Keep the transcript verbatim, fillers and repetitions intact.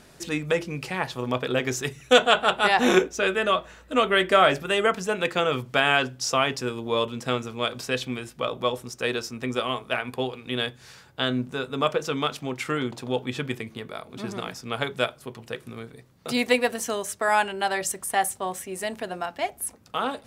making cash for the Muppet Legacy. Yeah. So they're not they're not great guys, but they represent the kind of bad side to the world in terms of like obsession with well, wealth and status and things that aren't that important, you know. And the, the Muppets are much more true to what we should be thinking about, which mm-hmm. is nice. And I hope that's what people take from the movie. Do you think that this will spur on another successful season for the Muppets? I